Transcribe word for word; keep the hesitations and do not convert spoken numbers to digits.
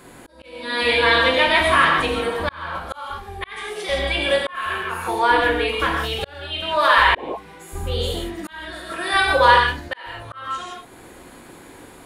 ยังไงล่ะเป็นการได้ศาสตร์จริงหรือเปล่าก็น่าเชื่อจริงหรือเปล่านะคะเพราะว่าเดี๋ยวนี้ผัดมีตัวนี้ด้วยนี่มันคือเครื่องวัดแบบความชุ่ม